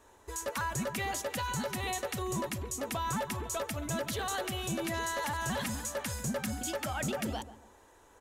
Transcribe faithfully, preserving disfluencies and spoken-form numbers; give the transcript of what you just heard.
orchestra में तू बाबू टप नचनिया रिकॉर्डिंग